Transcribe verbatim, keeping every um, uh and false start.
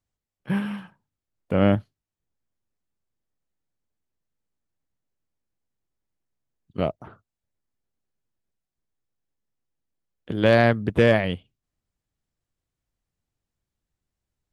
تمام. لا. اللاعب بتاعي